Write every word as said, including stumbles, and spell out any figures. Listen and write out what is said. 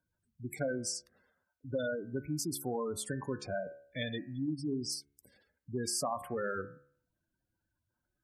because the the piece is for string quartet, and it uses this software